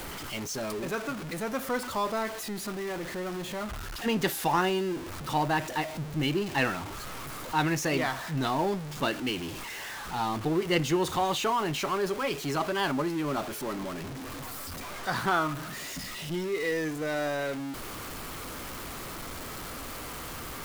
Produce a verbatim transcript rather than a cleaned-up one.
And so is that the is that the first callback to something that occurred on the show? I mean, define callback. To, I, maybe I don't know. I'm gonna say yeah. no, but maybe. Um, but we, then Jules calls Sean, and Sean is awake. He's up and at him. What is he doing up at four in the morning? Um, he is um.